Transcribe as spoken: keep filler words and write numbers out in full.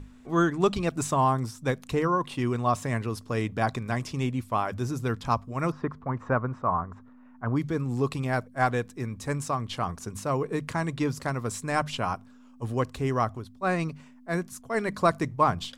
We're looking at the songs that K R O Q in Los Angeles played back in nineteen eighty-five. This is their top one oh six point seven songs, and we've been looking at, at it in ten-song chunks. And so it kind of gives kind of a snapshot of what K-Rock was playing, and it's quite an eclectic bunch.